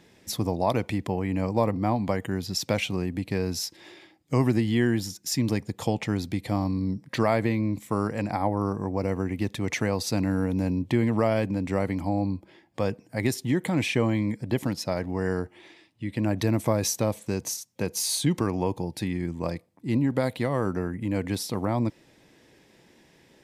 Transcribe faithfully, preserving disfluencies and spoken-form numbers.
It's with a lot of people, you know, a lot of mountain bikers, especially because over the years, it seems like the culture has become driving for an hour or whatever to get to a trail center and then doing a ride and then driving home. But I guess you're kind of showing a different side where you can identify stuff that's that's super local to you, like in your backyard or, you know, just around the